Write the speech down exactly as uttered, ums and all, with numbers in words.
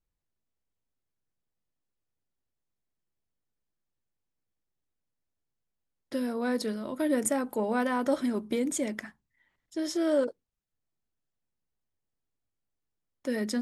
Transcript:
对，我也觉得，我感觉在国外大家都很有边界感，就是对，真